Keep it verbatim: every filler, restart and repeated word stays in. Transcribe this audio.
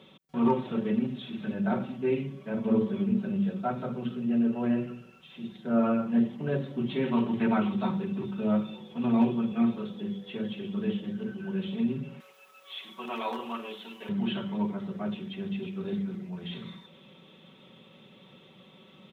Vă rog să veniți și să ne dați idei, chiar vă rog să veniți să ne încercați atunci când e nevoie și să ne spuneți cu ce vă putem ajuta, pentru că până la urmă dumneavoastră sunteți ceea ce își dorește Târgu Mureșenii și până la urmă noi suntem puși acolo ca să facem ceea ce își doresc Târgu Mureșenii.